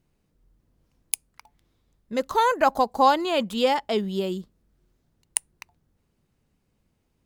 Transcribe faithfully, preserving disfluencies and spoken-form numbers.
Me kɔn dɔ kɔkɔɔ ne adua awia yi.